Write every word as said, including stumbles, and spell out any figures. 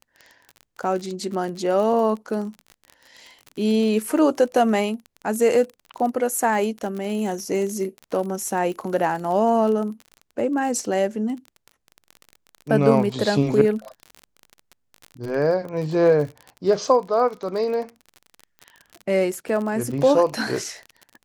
caldinho de mandioca e fruta também. Às vezes eu compro açaí também, às vezes tomo açaí com granola, bem mais leve, né? Pra Não, dormir de sim, tranquilo. é, mas é. E é saudável também, né? É isso que é o É mais bem saudável. importante.